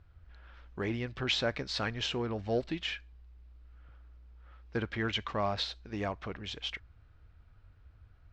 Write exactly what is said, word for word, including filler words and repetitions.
radian per second sinusoidal voltage that appears across the output resistor.